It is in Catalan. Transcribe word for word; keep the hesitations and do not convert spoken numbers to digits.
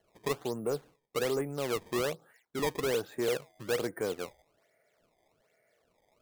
profundes per a la innovació i la creació de riquesa.